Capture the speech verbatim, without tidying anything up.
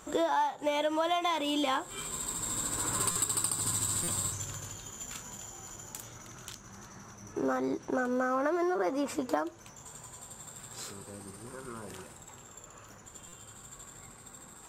നേരം പോലെ അറിയില്ല. നന്നാവണമെന്ന് പ്രതീക്ഷിക്കാം.